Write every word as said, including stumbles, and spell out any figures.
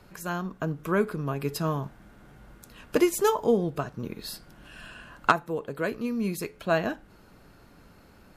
exam and broken my guitar. But it's not all bad news. I've bought a great new music player.